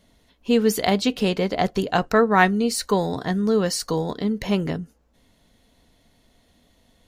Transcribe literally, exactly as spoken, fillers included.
He was educated at the Upper Rhymney School and Lewes School in Pingham.